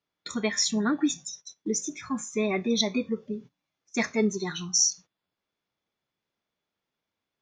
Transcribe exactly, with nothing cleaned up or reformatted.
Autre version linguistique, le site français a déjà développé certaines divergences.